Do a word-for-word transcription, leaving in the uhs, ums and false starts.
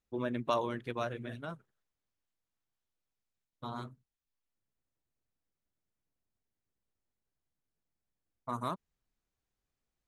Women empowerment के बारे में, है ना। हाँ हाँ हाँ।